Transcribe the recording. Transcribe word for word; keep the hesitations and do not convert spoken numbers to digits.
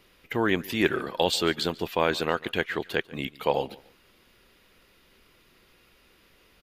The Auditorium Theatre also exemplifies an architectural technique called